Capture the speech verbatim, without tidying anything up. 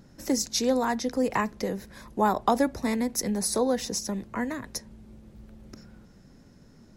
Earth is geologically active, while other planets in the solar system are not.